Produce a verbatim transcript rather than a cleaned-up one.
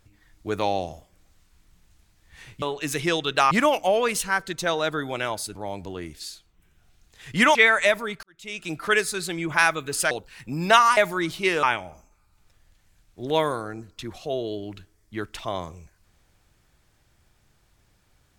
with all. Is a hill to die. You don't always have to tell everyone else the wrong beliefs. You don't share every critique and criticism you have of the secular world. Not every hill to die on. Learn to hold your tongue.